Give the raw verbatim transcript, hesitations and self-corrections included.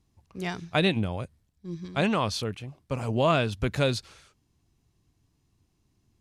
Yeah. I didn't know it. Mm-hmm. I didn't know I was searching, but I was, because